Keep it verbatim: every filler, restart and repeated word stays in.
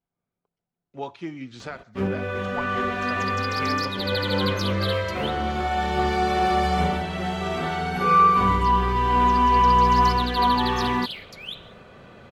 Well, Q, you just have to do that. It's one year at a time. You can't look at that. You can't look at it.